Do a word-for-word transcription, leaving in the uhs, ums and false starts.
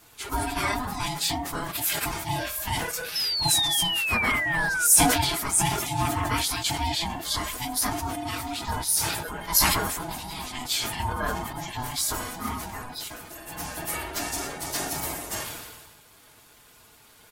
Mulher doente com dificuldade forte. Essa docinho fica maravilhosa. Sempre que fazer, lembra bastante original. Só que tem um sabor menos doce. Essa foi a família, gente. Eu amo os dois, são maravilhosos.